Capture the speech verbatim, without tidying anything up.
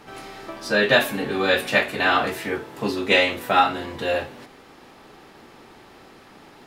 So definitely worth checking out if you're a puzzle game fan and uh,